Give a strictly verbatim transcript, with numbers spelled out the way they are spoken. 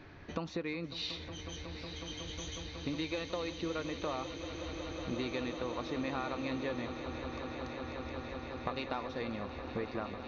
Itong syringe, hindi ganito itsura nito ah. Hindi ganito kasi may harang yan dyan eh. Pakita ko sa inyo. Wait lang.